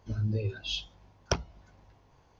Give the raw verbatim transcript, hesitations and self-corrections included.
banderas